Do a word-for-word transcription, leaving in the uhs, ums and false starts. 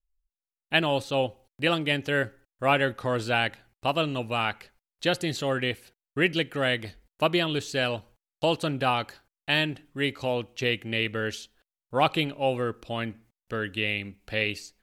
And also Dylan Genter, Ryder Korzak, Pavel Novak, Justin Sordiff, Ridley Gregg, Fabian Lysell, Colton Dach, and recalled Jake Neighbors, rocking over point per game pace